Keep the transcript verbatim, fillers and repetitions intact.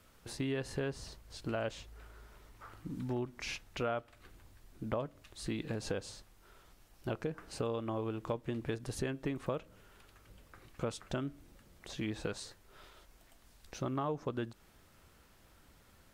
css slash bootstrap dot css. Okay, so now we'll copy and paste the same thing for custom C S S. So now for the